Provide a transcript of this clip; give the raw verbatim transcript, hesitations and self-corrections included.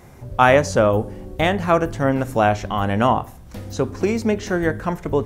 I S O, and how to turn the flash on and off. So please make sure you're comfortable